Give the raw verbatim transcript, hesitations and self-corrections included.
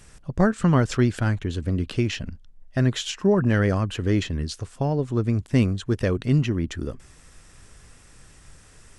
Apart from our three factors of indication, an extraordinary observation is the fall of living things without injury to them.